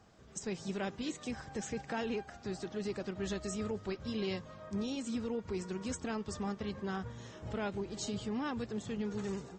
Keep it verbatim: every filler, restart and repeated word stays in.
своих европейских, так сказать, коллег, то есть вот людей, которые приезжают из Европы или не из Европы, из других стран, посмотреть на Прагу и Чехию. Мы об этом сегодня будем